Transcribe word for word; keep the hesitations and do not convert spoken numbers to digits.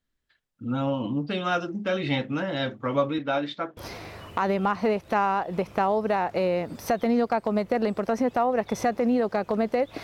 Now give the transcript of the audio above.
No, no tenho nada de inteligente, né? É probabilidade está... Además de esta, de esta obra, eh, se ha tenido que acometer, la importancia de esta obra es que se ha tenido que acometer